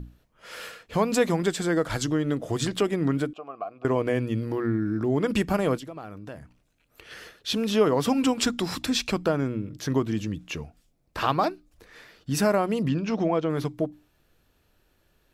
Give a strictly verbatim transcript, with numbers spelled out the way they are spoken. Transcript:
현재 경제체제가 가지고 있는 고질적인 문제점을 만들어낸 인물로는 비판의 여지가 많은데 심지어 여성 정책도 후퇴시켰다는 증거들이 좀 있죠. 다만 이 사람이 민주공화정에서